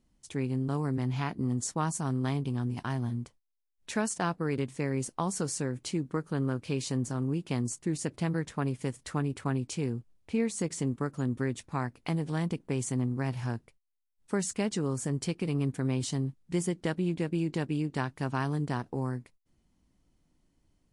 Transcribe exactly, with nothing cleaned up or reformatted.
Street in Lower Manhattan and Soissons Landing on the island. Trust-operated ferries also serve two Brooklyn locations on weekends through September twenty-fifth, twenty twenty-two, Pier six in Brooklyn Bridge Park and Atlantic Basin in Red Hook. For schedules and ticketing information, visit w w w dot gov island dot org.